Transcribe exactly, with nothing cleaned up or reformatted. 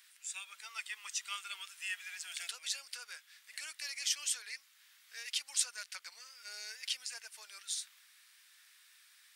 Müsabakanın hakemi maçı kaldıramadı diyebiliriz hocam. Tabii canım tabii. Görük'le ilgili şunu söyleyeyim. E, iki Bursa der takımı. E, ikimiz de hedef oynuyoruz.